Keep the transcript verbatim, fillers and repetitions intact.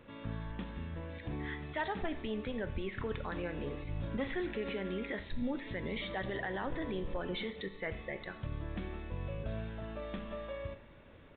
Start off by painting a base coat on your nails. This will give your nails a smooth finish that will allow the nail polishes to set better.